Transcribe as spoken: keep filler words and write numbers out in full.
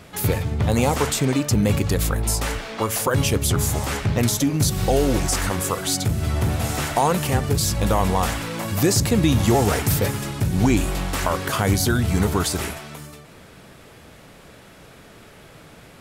fit, and the opportunity to make a difference, where friendships are formed and students always come first. On campus and online, this can be your right fit. We are Keiser University.